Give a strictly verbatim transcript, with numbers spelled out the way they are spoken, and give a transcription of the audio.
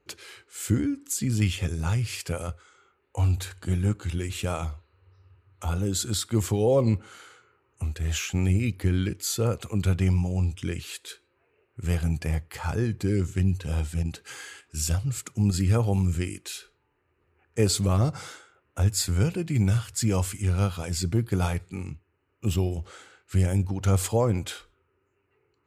fühlt sie sich leichter und glücklicher. Alles ist gefroren und der Schnee glitzert unter dem Mondlicht, während der kalte Winterwind sanft um sie herum weht. Es war, als würde die Nacht sie auf ihrer Reise begleiten, so wie ein guter Freund.